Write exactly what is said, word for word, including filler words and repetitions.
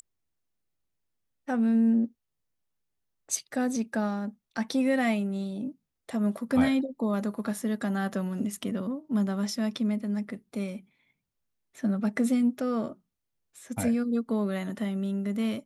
多分、近々、秋ぐらいに、多分国はい。内旅行はどこかするかなと思うんですけど、まだ場所は決めてなくて、その漠然と卒はい。業旅行ぐらいのタイミングで、